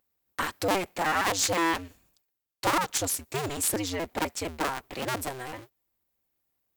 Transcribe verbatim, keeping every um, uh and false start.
A to je tá, že to, čo si ty myslíš, že je pre teba prirodzené,